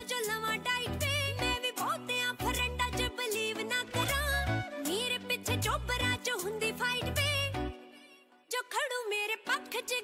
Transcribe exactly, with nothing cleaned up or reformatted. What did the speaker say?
जो लवा डाइट पे मैं भी बहुते आ फ्रेंडा च बिलीव ना करा मेरे पीछे चोबरा च हुंदी फाइट पे जो खड़ू मेरे पक्ष च